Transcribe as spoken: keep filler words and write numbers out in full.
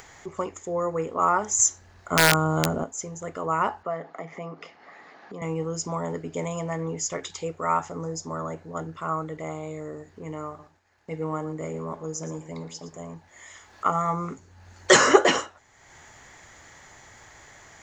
one point four weight loss. Uh, that seems like a lot, but I think, you know, you lose more in the beginning and then you start to taper off and lose more like one pound a day, or, you know, maybe one day you won't lose anything or something. Um,